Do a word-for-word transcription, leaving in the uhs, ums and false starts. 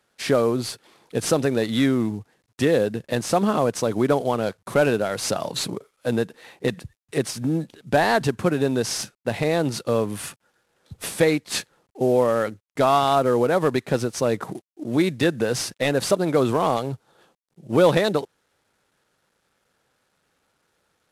shows. It's something that you did, and somehow it's like we don't want to credit ourselves, and that it it's n- bad to put it in this the hands of fate or God or whatever, because it's like we did this, and if something goes wrong, we'll handle it.